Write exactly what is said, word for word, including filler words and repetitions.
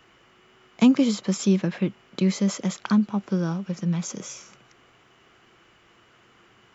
English is perceived by producers as unpopular with the masses